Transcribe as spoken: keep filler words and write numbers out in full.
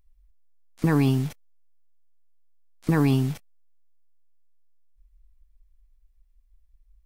Marine. Marine.